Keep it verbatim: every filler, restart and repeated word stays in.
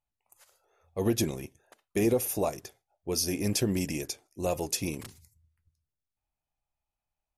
Originally, Beta Flight was the intermediate level team.